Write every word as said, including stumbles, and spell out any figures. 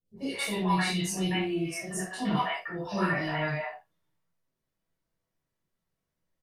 Pitch formations may be used as a tonic or home area.